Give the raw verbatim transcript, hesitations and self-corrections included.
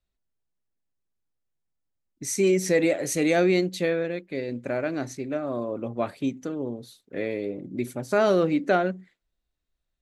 Sí, sería, sería bien chévere que entraran así lo- los bajitos eh, disfrazados y tal.